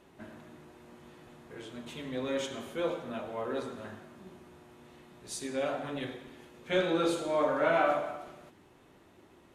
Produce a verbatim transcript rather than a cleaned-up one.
There's an accumulation of filth in that water, isn't there? You see that? When you piddle this water out,